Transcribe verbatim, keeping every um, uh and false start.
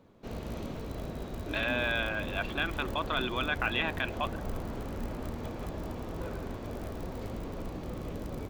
آه الافلام في الفتره اللي بقول لك عليها كان فتره